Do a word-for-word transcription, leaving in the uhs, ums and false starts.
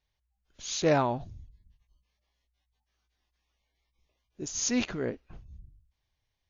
shall the secret